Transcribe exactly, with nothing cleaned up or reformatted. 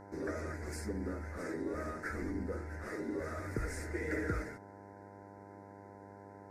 aslında Allah kanımda Allah tasbih.